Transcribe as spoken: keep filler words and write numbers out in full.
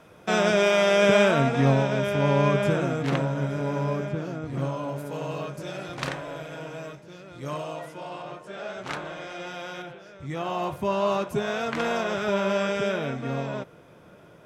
Ya Fatıma